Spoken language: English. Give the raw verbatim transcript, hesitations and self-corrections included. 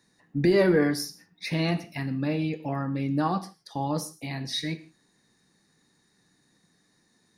Bearers chant and may or may not toss and shake.